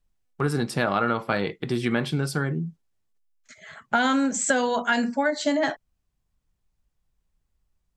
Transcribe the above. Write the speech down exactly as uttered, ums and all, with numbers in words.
what does it entail? I don't know if I, did you mention this already? Um, so unfortunately,